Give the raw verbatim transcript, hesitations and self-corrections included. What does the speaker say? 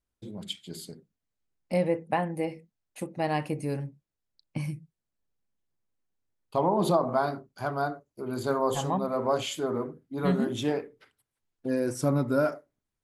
açıkçası. Evet, ben de çok merak ediyorum. Tamam, o zaman ben hemen Tamam. rezervasyonlara başlıyorum. Bir Hı an hı. önce e, sana da